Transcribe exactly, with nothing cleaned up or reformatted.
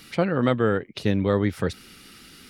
I'm trying to remember, Kin, where we first